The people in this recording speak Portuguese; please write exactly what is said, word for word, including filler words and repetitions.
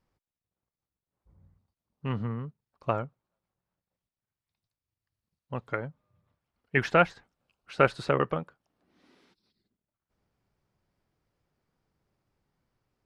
Uhum, claro. Ok. E gostaste? Gostaste do Cyberpunk?